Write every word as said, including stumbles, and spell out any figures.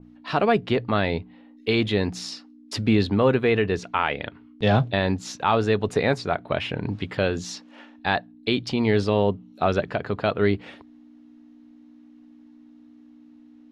how do I get my agents to be as motivated as I am? Yeah. And I was able to answer that question because at eighteen years old, I was at Cutco Cutlery.